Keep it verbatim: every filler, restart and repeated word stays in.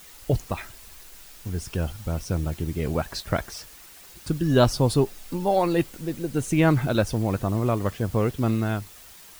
åtta. Och vi ska börja sända Gbg Wax Tracks. Tobias har så vanligt blivit lite sen. Eller som vanligt, han har väl aldrig varit sen förut. Men eh,